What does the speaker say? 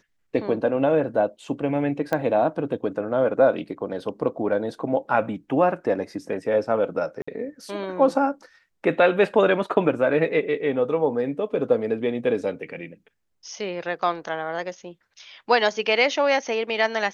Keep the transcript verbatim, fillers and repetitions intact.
te Mm, cuentan una verdad supremamente exagerada, pero te cuentan una verdad y que con eso procuran es como habituarte a la existencia de esa verdad. Es una mm. cosa que tal vez podremos conversar en, en- en otro momento, pero también es bien interesante, Karina. Sí, recontra, la verdad que sí. Bueno, si querés, yo voy a seguir mirando las